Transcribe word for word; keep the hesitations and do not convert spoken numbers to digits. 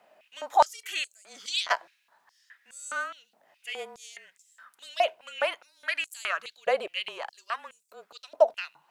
มึงโพสิทีฟอีเหี้ยมึงใจเย็นๆมึงไม่มึงไม่ไม่ดีใจเหรอที่กูได้ดิบได้ดีอ่ะหรือว่ามึงกูกูต้องตกต่ำ